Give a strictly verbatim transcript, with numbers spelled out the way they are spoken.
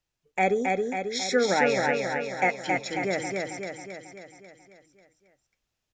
Eddie, Eddie, Eddie Schreier at Future Disc.